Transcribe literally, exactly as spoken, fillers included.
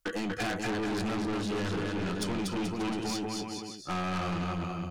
impactful with his numbers. He has a twenty-three points. Um,